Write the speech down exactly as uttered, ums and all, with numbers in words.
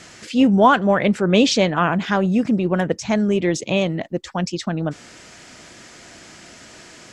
If you want more information on how you can be one of the ten leaders in the twenty twenty-one